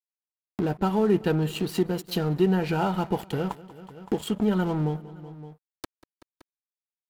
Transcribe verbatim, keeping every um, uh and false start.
La parole est à Monsieur Sébastien Denaja, rapporteur, pour soutenir l'amendement.